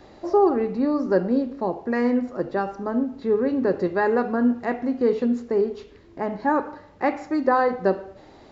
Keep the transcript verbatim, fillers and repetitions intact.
Also reduce the need for plans adjustment during the development application stage and help expedite the